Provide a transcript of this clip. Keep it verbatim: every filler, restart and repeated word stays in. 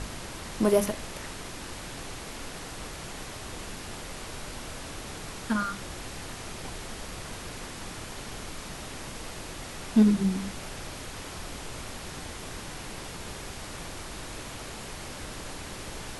मुझे ऐसा लगता है। हाँ। हम्म।